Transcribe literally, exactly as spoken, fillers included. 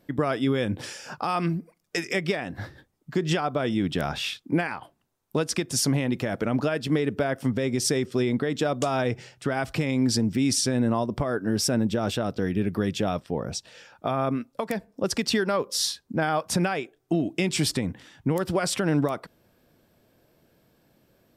We brought you in. Um, again, good job by you, Josh. Now, let's get to some handicapping. I'm glad you made it back from Vegas safely, and great job by DraftKings and VSiN and all the partners sending Josh out there. He did a great job for us. Um, okay, let's get to your notes. Now, tonight, ooh, interesting. Northwestern and Rutgers.